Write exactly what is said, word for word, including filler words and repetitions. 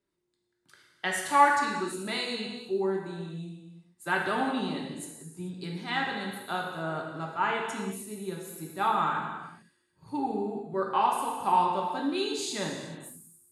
Astarte was made for the Zidonians, the inhabitants of the Leviathan city of Sidon, who were also called the Phoenicians.